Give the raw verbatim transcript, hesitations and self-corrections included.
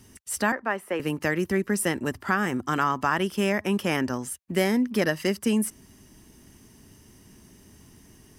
Start by saving thirty-three percent with Prime on all body care and candles. Then get a fifteen